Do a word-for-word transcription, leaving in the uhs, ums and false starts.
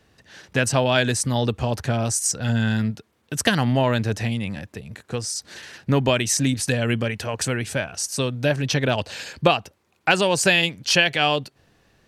That's how I listen to all the podcasts, and it's kind of more entertaining, I think, because nobody sleeps there, everybody talks very fast. So definitely check it out. But as I was saying, check out